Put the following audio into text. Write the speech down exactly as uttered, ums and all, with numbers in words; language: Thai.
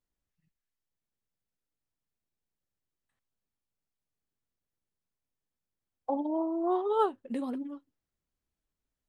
อ๋อนึกออกแล้ว